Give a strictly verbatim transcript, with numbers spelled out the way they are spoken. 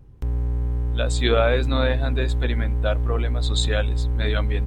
Las ciudades no dejan de experimentar problemas sociales, medioambientales